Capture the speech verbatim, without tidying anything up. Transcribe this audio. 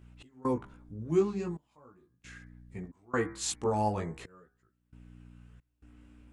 he wrote William Hardage in great sprawling character.